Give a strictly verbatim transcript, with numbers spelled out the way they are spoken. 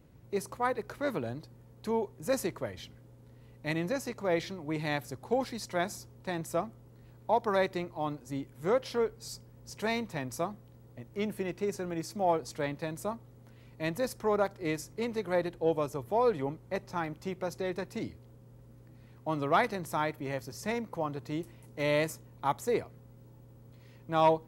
is quite equivalent to this equation. And in this equation, we have the Cauchy stress tensor operating on the virtual strain tensor, an infinitesimally small strain tensor. And this product is integrated over the volume at time t plus delta t. On the right-hand side, we have the same quantity as up there. Now,